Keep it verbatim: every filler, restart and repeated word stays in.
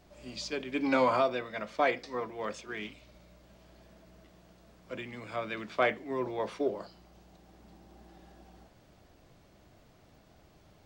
He said he didn't know how they were going to fight World War Three, but he knew how they would fight World War Four.